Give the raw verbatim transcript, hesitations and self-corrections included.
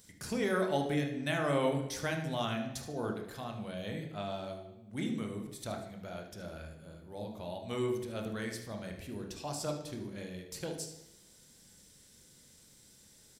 clear, albeit narrow, trend line toward Conway. Uh, we moved, talking about uh, uh, roll call, moved uh, the race from a pure toss-up to a tilt